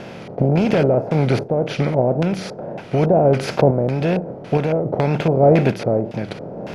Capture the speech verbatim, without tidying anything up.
Die Niederlassung des Deutschen Ordens wurde als Kommende oder Komturei bezeichnet.